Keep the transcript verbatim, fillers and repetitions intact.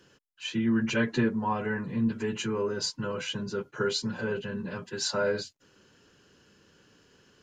She rejected modern individualist notions of personhood and emphasized